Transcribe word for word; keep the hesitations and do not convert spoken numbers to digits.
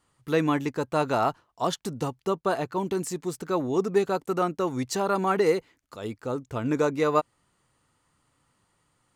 Apply ಮಾಡ್ಲಿಕತ್ತಾಗ ಅಷ್ಟ್ ಧಪ್ಧಪ್ಪ accountancy ಪುಸ್ತಕಾ ಓದ್ಬೇಕಾಗ್ತದ ಅಂತ ವಿಚಾರ ಮಾಡೇ ಕೈಕಾಲ್ ಥಣ್ಣಗಾಗ್ಯಾವ.